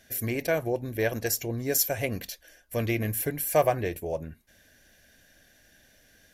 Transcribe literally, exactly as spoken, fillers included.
Elfmeter wurden während des Turniers verhängt, von denen fünf verwandelt wurden.